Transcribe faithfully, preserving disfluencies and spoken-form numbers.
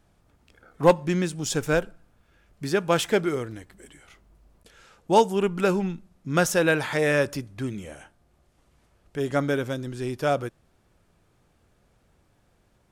Rabbimiz bu sefer bize başka bir örnek veriyor. وَضْرِبْ لَهُمْ مَسَلَ الْحَيَاةِ الدُّنْيَا. Peygamber Efendimiz'e hitap et.